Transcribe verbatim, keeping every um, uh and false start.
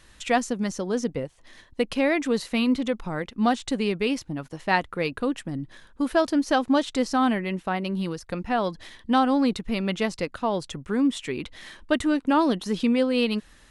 Stress of Miss Elizabeth, the carriage was fain to depart, much to the abasement of the fat grey coachman, who felt himself much dishonoured in finding he was compelled not only to pay majestic calls to Broome Street, but to acknowledge the humiliating